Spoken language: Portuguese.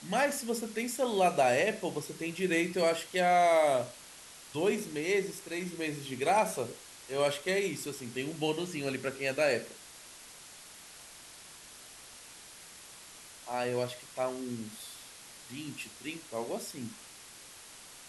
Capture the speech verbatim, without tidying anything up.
Mas se você tem celular da Apple, você tem direito, eu acho que a dois meses, três meses de graça. Eu acho que é isso, assim, tem um bonuzinho ali pra quem é da Apple. Ah, eu acho que tá uns vinte, trinta, algo assim.